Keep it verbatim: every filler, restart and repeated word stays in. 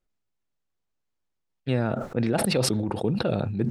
Ja, und die lassen dich auch so gut runter mit